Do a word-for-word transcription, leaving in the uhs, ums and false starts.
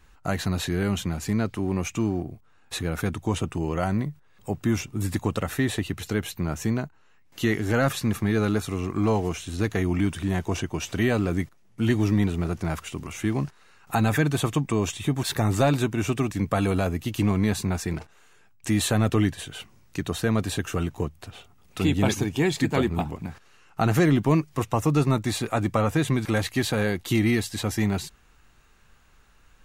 άρχισαν να σειραίουν στην Αθήνα, του γνωστού συγγραφέα του Κώστα του Οράνη, ο οποίος δυτικοτραφής έχει επιστρέψει στην Αθήνα και γράφει στην εφημερίδα Ελεύθερος Λόγος στις δέκα Ιουλίου του χίλια εννιακόσια είκοσι τρία, δηλαδή λίγους μήνες μετά την αύξηση των προσφύγων, αναφέρεται σε αυτό το στοιχείο που σκανδάλιζε περισσότερο την παλαιοελλαδική κοινωνία στην Αθήνα, τις Ανατολίτισσες και το θέμα της σεξουαλικότητας. Και οι παστρικές και τα λοιπά. Λοιπόν. Ναι. Αναφέρει λοιπόν, προσπαθώντας να τις αντιπαραθέσει με τις κλασικές κυρίες της Αθήνας.